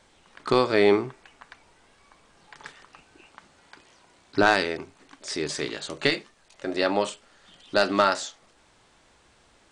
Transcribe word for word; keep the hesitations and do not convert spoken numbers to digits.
קוראים להן si es ellas, ¿ok? Tendríamos las más